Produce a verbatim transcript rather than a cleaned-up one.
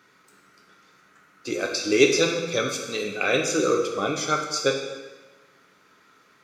Die Athleten kämpften in Einzel- und Mannschaftswettbewerben